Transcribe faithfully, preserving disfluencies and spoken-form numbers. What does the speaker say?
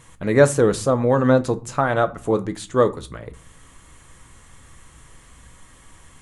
And I guess there was some ornamental tying up before the big stroke was made.